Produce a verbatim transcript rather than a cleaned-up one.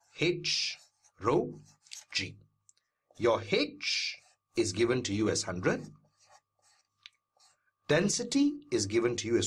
H rho G. Your H is given to you as one hundred. Density is given to you as